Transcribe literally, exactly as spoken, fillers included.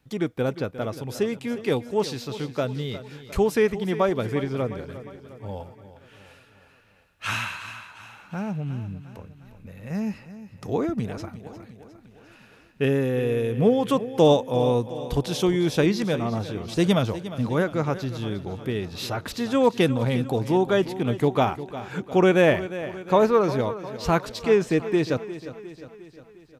きるってなっちゃったら、その請求権を行使した瞬間に強制的に売買成立なんだよね。はあ、本当にね。どうよ皆さん。えー、もうちょっと土地所有者いじめの話をしていきましょう。ごひゃくはちじゅうごページ、借地条件の変更、増改築の許可。これね、かわいそうですよ。借地権設定者